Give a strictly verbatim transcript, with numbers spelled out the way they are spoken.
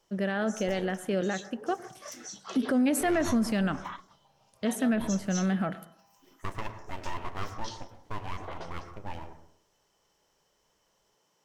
grado, que era el ácido láctico, y con ese me funcionó. Ese me funcionó mejor.